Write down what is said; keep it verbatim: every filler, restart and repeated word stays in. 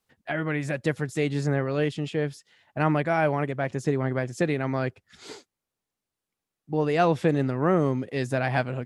everybody's at different stages in their relationships. And I'm like, oh, I want to get back to the city, want to get back to the city. And I'm like, well, the elephant in the room is that I haven't